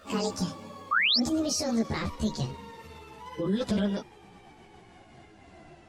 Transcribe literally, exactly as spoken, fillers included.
കളിക്കാൻ ഒരു നിമിഷം ഒന്ന് പ്രാർത്ഥിക്കാൻ. ഉള്ളു തുറന്നു